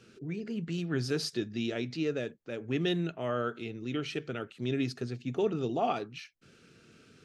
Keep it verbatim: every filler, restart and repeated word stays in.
really be resisted. The idea that that women are in leadership in our communities, because if you go to the lodge,